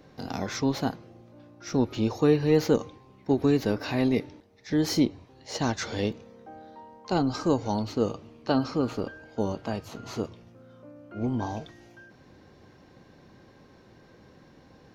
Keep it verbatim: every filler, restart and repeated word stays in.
而疏散，树皮灰黑色，不规则开裂，枝细下垂，淡褐黄色、淡褐色或带紫色，无毛。